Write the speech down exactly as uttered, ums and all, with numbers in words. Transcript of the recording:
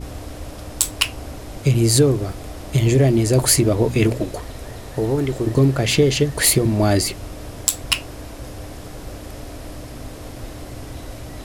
Erizooba enjura neeza kusiibaho erikugwa oba ndikuruga omu kasheeshe kusya omu mwazyo.